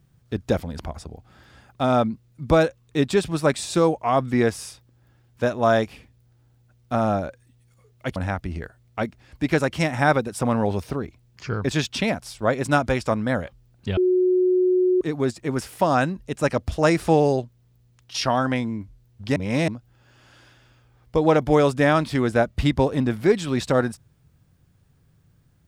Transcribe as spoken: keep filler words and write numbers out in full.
it definitely is possible. Um, but it just was like so obvious that like, uh, I'm unhappy here. I, because I can't have it that someone rolls a three. Sure. It's just chance, right? It's not based on merit. Yeah. It was, it was fun. It's like a playful, charming game. But what it boils down to is that people individually started